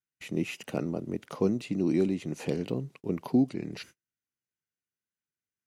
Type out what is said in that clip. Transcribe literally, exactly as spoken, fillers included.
Nicht kann man mit kontinuierlichen Feldern und Kugeln